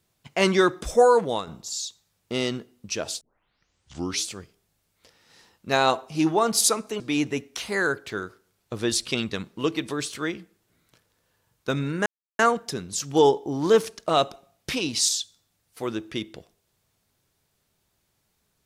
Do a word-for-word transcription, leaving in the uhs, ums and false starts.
and your poor ones in justice. Verse three. Now, he wants something to be the character of his kingdom. Look at verse three. The mountains will lift up peace for the people.